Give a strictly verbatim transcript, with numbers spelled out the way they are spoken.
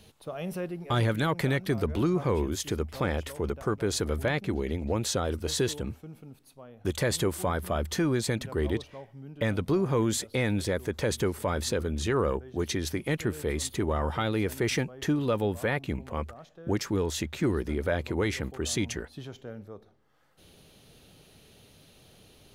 I have now connected the blue hose to the plant for the purpose of evacuating one side of the system. The Testo five five two is integrated, and the blue hose ends at the Testo five seven zero, which is the interface to our highly efficient two-level vacuum pump, which will secure the evacuation procedure.